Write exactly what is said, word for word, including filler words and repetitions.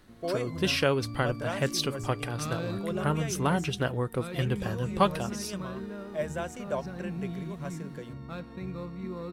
So this show is part of the Headstuff Podcast Network, Ireland's largest network of independent podcasts.